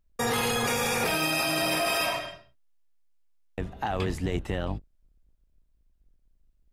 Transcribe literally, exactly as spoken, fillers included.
Hours later.